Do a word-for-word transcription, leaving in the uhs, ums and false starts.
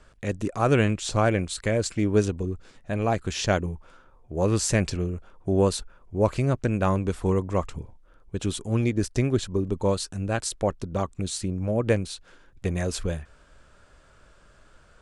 At the other end, silent, scarcely visible, and like a shadow, was a sentinel who was walking up and down before a grotto, which was only distinguishable because in that spot the darkness seemed more dense than elsewhere.